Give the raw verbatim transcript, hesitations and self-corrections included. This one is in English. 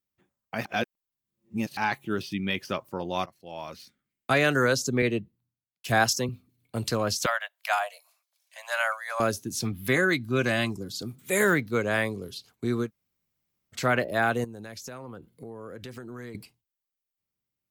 I, I think its accuracy makes up for a lot of flaws. I underestimated casting until I started guiding. And then I realized that some very good anglers, some very good anglers, we would try to add in the next element or a different rig.